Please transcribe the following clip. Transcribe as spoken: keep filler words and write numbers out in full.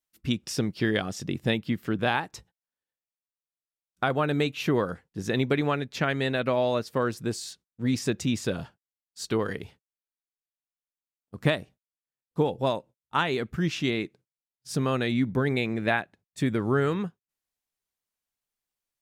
piqued some curiosity. Thank you for that. I want to make sure, does anybody want to chime in at all as far as this Risa Tisa story? Okay, cool. Well, I appreciate, Simona, you bringing that to the room.